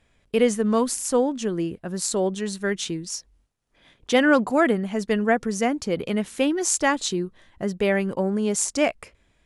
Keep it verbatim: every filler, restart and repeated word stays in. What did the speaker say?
It is the most soldierly of a soldier's virtues. General Gordon has been represented in a famous statue as bearing only a stick.